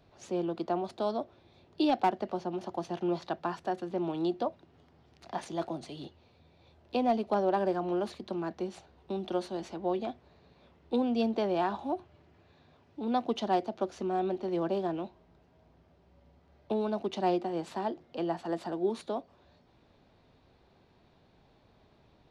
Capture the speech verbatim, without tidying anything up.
se lo quitamos todo. Y aparte pues vamos a cocer nuestra pasta, esta es de moñito, así la conseguí. En la licuadora agregamos los jitomates, un trozo de cebolla, un diente de ajo, una cucharadita aproximadamente de orégano, una cucharadita de sal, la sal es al gusto,